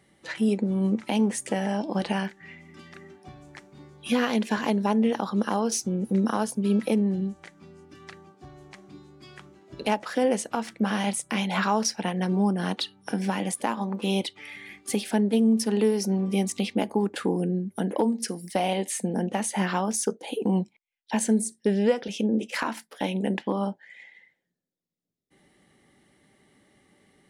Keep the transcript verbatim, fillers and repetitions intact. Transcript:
Trieben, Ängste oder ja, einfach ein Wandel auch im Außen, im Außen wie im Innen. Der April ist oftmals ein herausfordernder Monat, weil es darum geht, sich von Dingen zu lösen, die uns nicht mehr gut tun und umzuwälzen und das herauszupicken, was uns wirklich in die Kraft bringt und wo